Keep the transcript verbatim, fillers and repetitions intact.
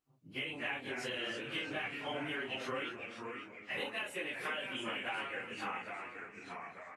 getting back into, getting back home here in Detroit, I think that's going to kind of be my factor at the top.